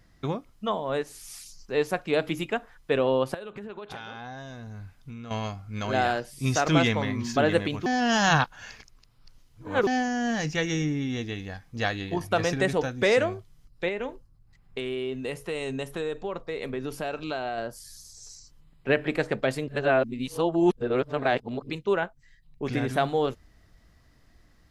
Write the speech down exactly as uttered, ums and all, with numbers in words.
¿Juego? No, es, es actividad física, pero ¿sabes lo que es el gocha, no? Ah, no, no, ya. Las armas Instrúyeme, con balas de instrúyeme, por pintura. Ah, ah, ya, ya, ya, ya, ya, ya, ya, ya, ya, ya sé lo Justamente que eso, estás diciendo. pero, pero, en este, en este deporte, en vez de usar las réplicas que parecen de la Midisobu, de Dolores Samurai como pintura, Claro. utilizamos